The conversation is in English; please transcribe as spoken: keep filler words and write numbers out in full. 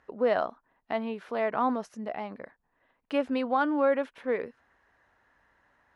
Will, and he flared almost into anger, give me one word of truth.